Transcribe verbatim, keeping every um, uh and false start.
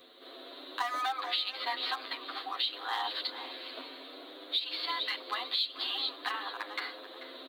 I remember she said something before she left. She said that when she came back,